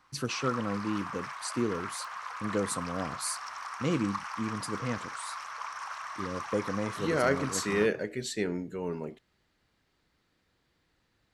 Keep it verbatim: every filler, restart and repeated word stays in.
he's for sure going to leave the Steelers and go somewhere else. Maybe even to the Panthers. You know, if Baker Mayfield. Yeah, I can see it. I can see him going like